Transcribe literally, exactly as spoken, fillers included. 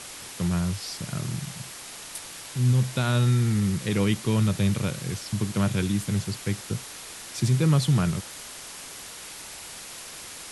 más um, no tan heroico, no tan es un poquito más realista en ese aspecto. Se sienten más humanos.